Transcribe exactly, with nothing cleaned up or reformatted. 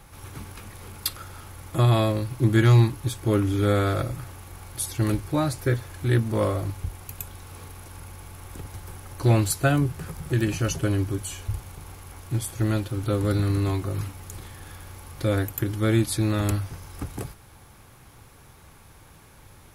А, уберем, используя инструмент пластырь, либо клон stamp, или еще что-нибудь. Инструментов довольно много. Так, предварительно